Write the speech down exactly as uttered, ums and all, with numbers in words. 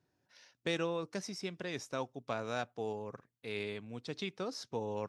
pero casi siempre está ocupada por, eh, muchachitos, por